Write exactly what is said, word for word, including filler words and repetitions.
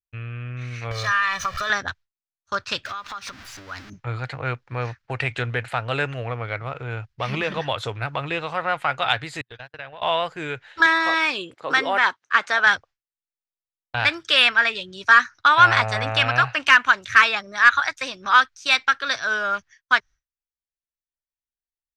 อืมเออใช่เขาก็เลยแบบโพรเทคอ้อพอสมควร เออก็เออมาโปรเทคจนเป็นฟังก็เริ่มงงแล้วเหมือนกันว่าเออบางเรื่องก็เหมาะ สมนะบางเรื่องก็ค่อนข้างฟังก็อาจพิสิทธิ์อยู่นะแสดงว่าอ้อก็คือไม่ก็ก็คืออ้อมันแบบอาจจะแบบเล่นอาเกมอะไรอย่างงี้เปล่าอ้ออ่ว่ามันอาจจะเล่นเกมมันาก็เป็นการผ่อนคลายอย่างหนึ่งอาเขาอาจจะเห็นว่าอ้อเครียดเปล่าก็เลยเออผ่อน